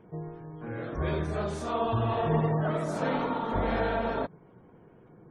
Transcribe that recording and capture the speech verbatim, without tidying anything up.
There is a song we sing together.